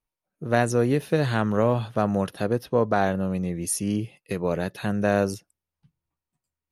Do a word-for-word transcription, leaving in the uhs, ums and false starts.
وظایف همراه و مرتبط با برنامه‌نویسی عبارتند از